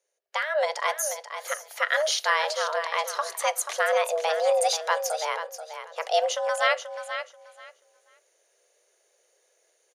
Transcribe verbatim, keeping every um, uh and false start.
damit als Veranstalter und als Hochzeitsplaner in Berlin sichtbar zu werden. Ich habe eben schon gesagt,